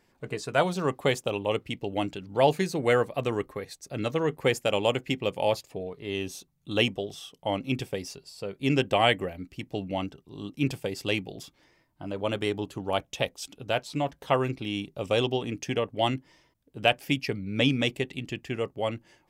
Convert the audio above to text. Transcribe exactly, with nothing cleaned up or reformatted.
Okay, so that was a request that a lot of people wanted. Rolf is aware of other requests. Another request that a lot of people have asked for is labels on interfaces. So in the diagram, people want interface labels, and they want to be able to write text. That's not currently available in two point one. That feature may make it into two point one.